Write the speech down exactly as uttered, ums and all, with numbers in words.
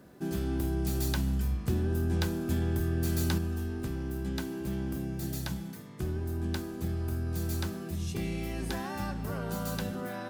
She's out running around.